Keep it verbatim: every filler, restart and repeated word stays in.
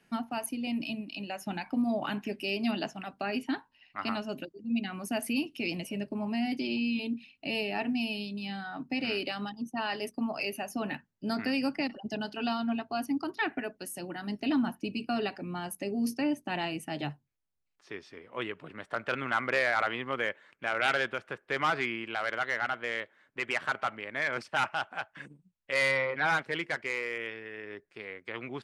más fácil en, en, en la zona como antioqueña o en la zona paisa, que Ajá. nosotros denominamos así, que viene siendo como Medellín, eh, Armenia, Mm, Pereira, Manizales, como esa zona. No te mm, digo que de pronto en otro lado no la puedas encontrar, pero pues seguramente la más típica o la que más te guste estará esa allá. sí, sí. Oye, pues me está entrando un hambre ahora mismo de, de hablar de todos estos temas y la verdad que ganas de, de viajar también, ¿eh? O sea, eh, nada, Angélica, que, que, que un gusto.